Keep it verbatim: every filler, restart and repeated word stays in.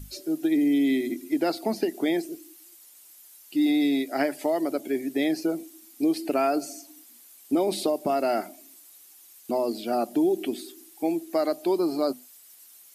e, e das consequências que a reforma da Previdência nos traz, não só para nós já adultos, como para todas as